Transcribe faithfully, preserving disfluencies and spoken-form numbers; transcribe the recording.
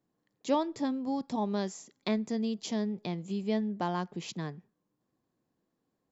John Turnbull Thomson Anthony Chen and Vivian Balakrishnan